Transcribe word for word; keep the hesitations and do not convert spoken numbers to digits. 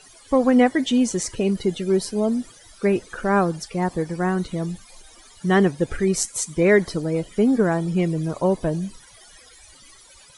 For whenever Jesus came to Jerusalem, great crowds gathered around him. None of the priests dared to lay a finger on him in the open.